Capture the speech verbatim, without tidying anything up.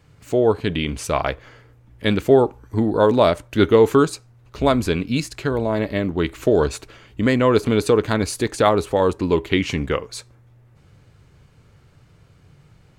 for Khadim Sy. And the four who are left, the Gophers, Clemson, East Carolina, and Wake Forest. You may notice Minnesota kind of sticks out as far as the location goes.